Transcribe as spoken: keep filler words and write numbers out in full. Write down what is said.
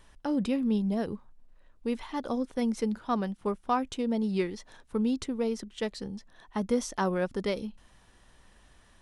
"Oh dear me, no. We've had all things in common for far too many years for me to raise objections at this hour of the day."